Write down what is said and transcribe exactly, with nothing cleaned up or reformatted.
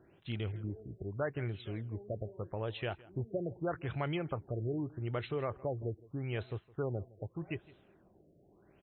в стиле убийцы предательницу и гестаповца палача. Из самых ярких моментов формируется небольшой рассказ для чтения со сцены. По сути,